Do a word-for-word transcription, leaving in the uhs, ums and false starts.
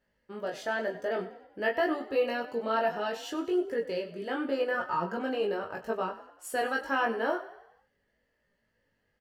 वर्षानन्तरं नटरूपेण कुमारः शूटिङ्ग् कृते विलम्बेन आगमनेन अथवा सर्वथा न